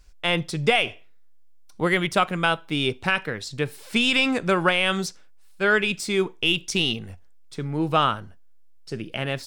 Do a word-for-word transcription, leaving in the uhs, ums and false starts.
And today, we're going to be talking about the Packers defeating the Rams thirty-two eighteen to move on to the N F